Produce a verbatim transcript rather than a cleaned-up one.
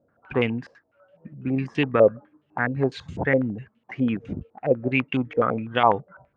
Prince Beelzebub and his friend Thief agree to join Rao.